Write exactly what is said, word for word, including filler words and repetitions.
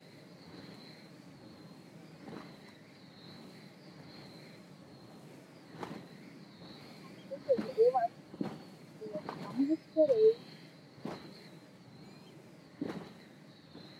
Eu acho que eu não recuperei.